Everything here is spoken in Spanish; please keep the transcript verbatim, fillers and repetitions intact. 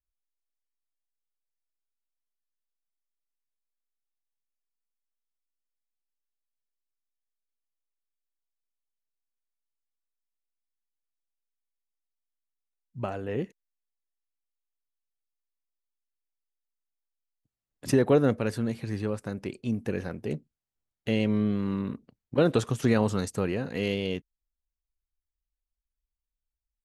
Vale. Sí, de acuerdo, me parece un ejercicio bastante interesante. Em, bueno, entonces construyamos una historia. Eh,